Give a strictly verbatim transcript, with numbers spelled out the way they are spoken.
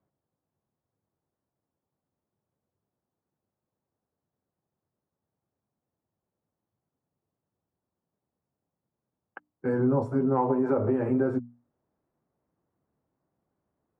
Ele não, ele não organiza bem ainda as